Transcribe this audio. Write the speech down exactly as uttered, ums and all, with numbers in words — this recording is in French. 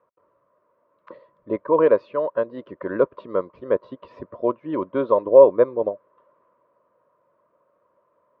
Les corrélations indiquent que l'optimum climatique s'est produit aux deux endroits au même moment.